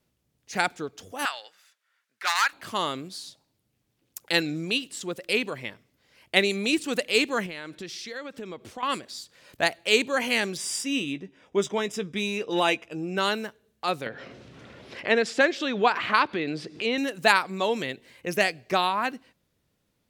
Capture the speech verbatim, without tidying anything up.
chapter twelve, God comes and meets with Abraham. And he meets with Abraham to share with him a promise that Abraham's seed was going to be like none other. And essentially what happens in that moment is that God